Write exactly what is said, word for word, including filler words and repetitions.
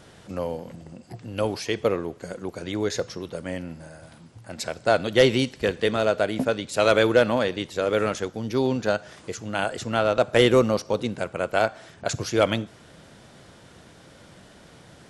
No, no ho sé, però el que, el que diu és absolutament eh, encertat. No? Ja he dit que el tema de la tarifa s'ha de veure, no? He dit s'ha de veure en el seu conjunt, és una, és una dada, però no es pot interpretar exclusivament